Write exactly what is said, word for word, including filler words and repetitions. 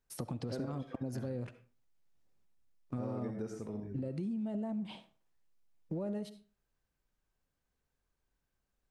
بس كنت بسمعها انا وانا صغير. اه اه. جامد يا اسطى الاغنيه دي. لا دي ملامح ولا ش...